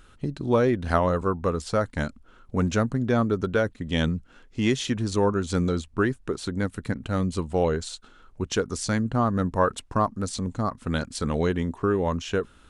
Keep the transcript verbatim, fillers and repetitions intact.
He delayed, however, but a second. When jumping down to the deck again, he issued his orders in those brief but significant tones of voice, which at the same time imparts promptness and confidence in a waiting crew on ship.